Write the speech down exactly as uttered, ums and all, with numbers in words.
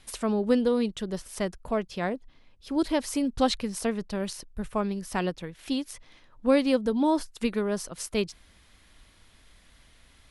From a window into the said courtyard, he would have seen Plushkin's servitors performing salutary feats worthy of the most vigorous of stage